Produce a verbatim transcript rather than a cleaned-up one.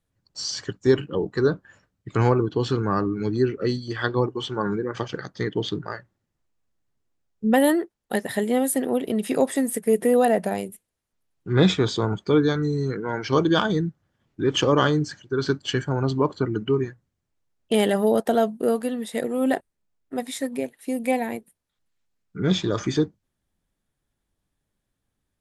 السكرتير او كده يكون هو اللي بيتواصل مع المدير، اي حاجه هو اللي بيتواصل مع المدير، ما ينفعش اي حد تاني يتواصل معاه. بدل خلينا مثلا نقول ان في اوبشن سكرتير ولد عادي. ماشي، بس هو المفترض يعني ما هو مش هو اللي بيعين، الاتش ار عين سكرتيرة ست شايفها مناسبة أكتر للدور يعني. يعني لو هو طلب راجل مش هيقولوا لا، ما فيش رجال، في رجال عادي. ماشي لو في ست.